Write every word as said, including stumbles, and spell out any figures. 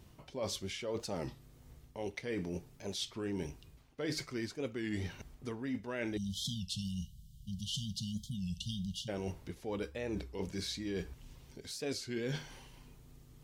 plus with Showtime on cable and streaming. Basically, it's going to be the rebranding of Showtime, of the Showtime Premium cable channel before the end of this year. It says here